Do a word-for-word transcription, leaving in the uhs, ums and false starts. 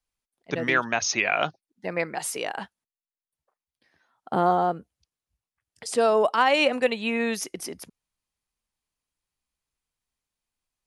The Myrmecia. The Myrmecia. Um, so I am going to use it's it's